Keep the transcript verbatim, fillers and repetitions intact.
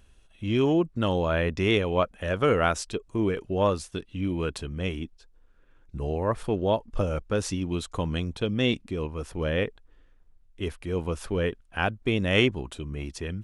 You'd no idea whatever as to who it was that you were to meet, nor for what purpose he was coming to meet Gilverthwaite, if Gilverthwaite had been able to meet him.